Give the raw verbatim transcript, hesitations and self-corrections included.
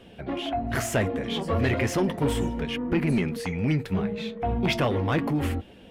Receitas, marcação de consultas, pagamentos e muito mais. Instala o MyCuf